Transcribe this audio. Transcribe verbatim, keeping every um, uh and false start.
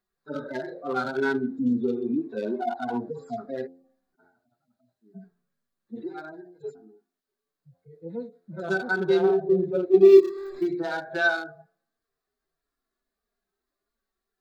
terkait pelarangan pinjol ini dari akar rumput sampai. Jadi arahnya ke sana. Jadi seandainya pinjol ini tidak ada